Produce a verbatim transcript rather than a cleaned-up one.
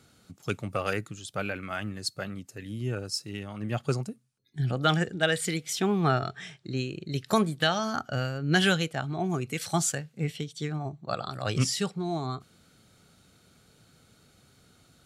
On pourrait comparer que, je sais pas, l'Allemagne, l'Espagne, l'Italie, euh, c'est, on est bien représenté ? Alors dans la, dans la sélection, euh, les, les candidats euh, majoritairement ont été français, effectivement. Voilà. Alors il y a mmh. sûrement un,